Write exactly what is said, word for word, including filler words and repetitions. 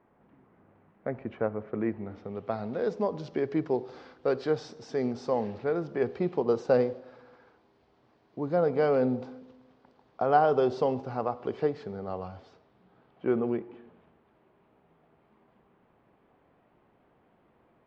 Thank you, Trevor, for leading us in the band. Let us not just be a people that just sing songs. Let us be a people that say, we're going to go and allow those songs to have application in our lives during the week.